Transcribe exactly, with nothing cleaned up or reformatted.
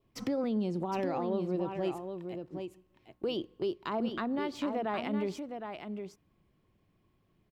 spilling his water spilling all over the place. All over the place. Wait, wait. I'm wait, I'm not wait, sure I'm, that I understand.